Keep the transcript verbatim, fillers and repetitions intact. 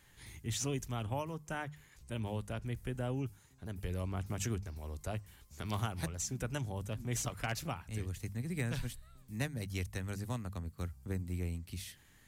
És Zoit már hallották, de nem hallották még például, hát nem például, már, már csak őt nem hallották, mert ma hárman hát, leszünk, tehát nem hallották még Szakács Máté. Jó, most itt neked igen, ez most nem egyértelmű, azért vannak, amikor vendégeink is